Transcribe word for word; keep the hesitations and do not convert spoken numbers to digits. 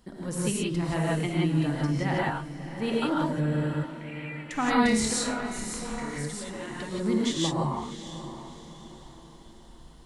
was seeking to have an enemy done to death. The other tried to suppress the lynch law.